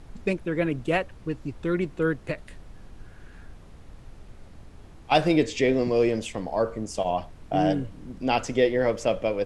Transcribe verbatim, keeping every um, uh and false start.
think they're going to get with the thirty-third pick? I think it's Jalen Williams from Arkansas. Uh, mm. Not to get your hopes up, but with